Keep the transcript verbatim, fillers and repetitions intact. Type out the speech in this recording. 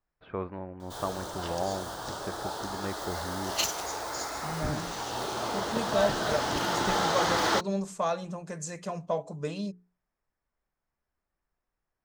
Os shows não, não são muito longos, tem que ser tudo meio corrido. É complicado, cara. Todo mundo fala, então quer dizer que é um palco bem